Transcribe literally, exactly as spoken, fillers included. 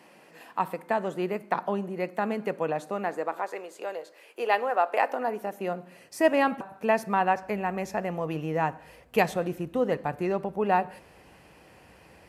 afectados directa o indirectamente por las zonas de bajas emisiones y la nueva peatonalización, se vean plasmadas en la mesa de movilidad que, a solicitud del Partido Popular,